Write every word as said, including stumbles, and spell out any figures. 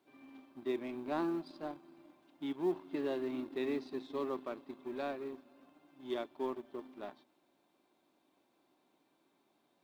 de venganza y búsqueda de intereses solo particulares y a corto plazo.